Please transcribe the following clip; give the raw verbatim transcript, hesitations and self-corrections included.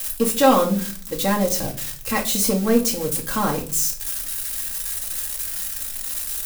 If John, the janitor, catches him waiting with the kites,